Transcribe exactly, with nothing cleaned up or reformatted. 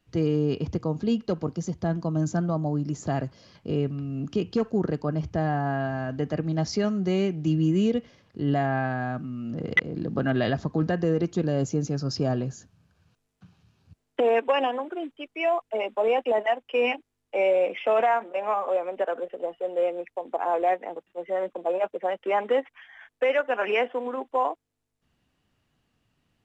este, este conflicto? ¿Por qué se están comenzando a movilizar? Eh, ¿qué, ¿Qué ocurre con esta determinación de dividir la, eh, bueno, la, la Facultad de Derecho y la de Ciencias Sociales? Eh, bueno, en un principio eh, podría aclarar que Eh, yo ahora vengo obviamente a representación de mis a hablar en representación de mis compañeros que son estudiantes, pero que en realidad es un grupo